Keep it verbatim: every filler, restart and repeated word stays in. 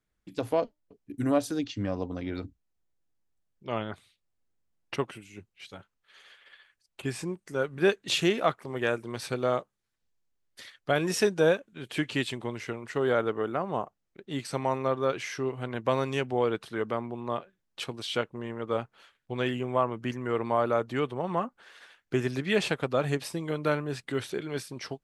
İlk defa üniversitede kimya labına girdim. Aynen. Çok üzücü işte. Kesinlikle. Bir de şey aklıma geldi mesela. Ben lisede Türkiye için konuşuyorum. Çoğu yerde böyle ama ilk zamanlarda şu hani bana niye bu öğretiliyor? Ben bununla çalışacak mıyım ya da buna ilgim var mı bilmiyorum hala diyordum ama belirli bir yaşa kadar hepsinin gönderilmesi, gösterilmesinin çok